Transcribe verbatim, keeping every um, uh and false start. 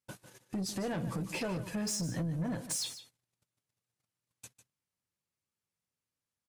whose venom could kill a person in a minute.